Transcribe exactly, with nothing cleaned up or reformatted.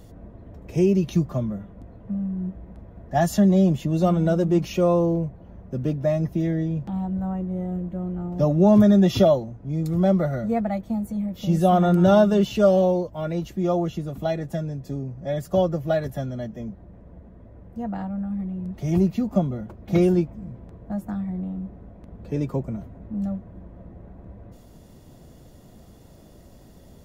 Katie Cucumber. Mm. That's her name. She was on another big show, The Big Bang Theory. I have no idea. I don't know. The woman in the show. You remember her? Yeah, but I can't see her face. She's on another mind. show on H B O where she's a flight attendant too. And it's called The Flight Attendant, I think. Yeah, but I don't know her name. Kaylee Cucumber. Kaylee. That's not her name. Kaylee Coconut. Nope.